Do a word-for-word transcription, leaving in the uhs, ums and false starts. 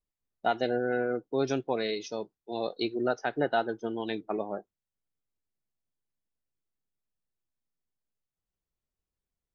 তাদের প্রয়োজন পড়ে এইসব। আহ, এগুলা থাকলে তাদের জন্য অনেক ভালো হয়।